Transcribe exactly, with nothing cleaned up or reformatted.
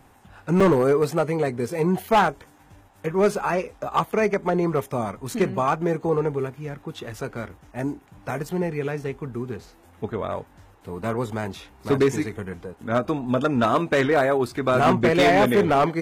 No, no, it was nothing like this. In fact, it was I after I kept my name Raftaar. उसके hmm. बाद मेरे को उन्होंने बोला कि यार कुछ ऐसा कर, and that is when I realized I could do this. Okay, wow. So that was Manch. So basically, did that. हाँ, तो मतलब नाम पहले आया, उसके बाद नाम पहले आया, फिर नाम के